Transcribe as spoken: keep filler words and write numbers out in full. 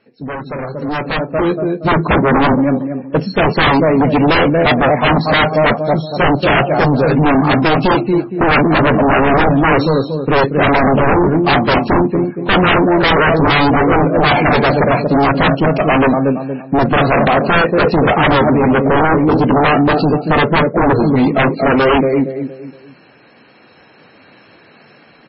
እቲ ሳልሳይ ጉጅለ ኣብ ሓምሳት ሰንቻት ከምዘድዮም ዓበይቲ ማስ ፕሬዝዳንት ዓበይቲ ከምኡውን ናብራት ማንበብን ናይ ሓደጋ ሰራሕተኛታት ይጠቃልል መድረኽ ኣርባዕተ እቲ ዝዓበየ ዘሎ ኮይኑ እዚ ድማ ነቲ ዝተረፈ ኩሉ ህዝቢ ኣውስትራልያዊ